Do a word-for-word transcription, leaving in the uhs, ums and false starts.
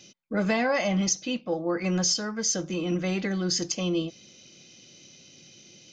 Rivera and his people were in the service of the invader Lusitania.